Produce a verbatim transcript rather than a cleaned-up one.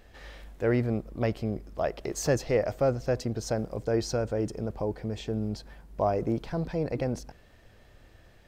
They're even making, like it says here, a further thirteen percent of those surveyed in the poll commissioned by the Campaign Against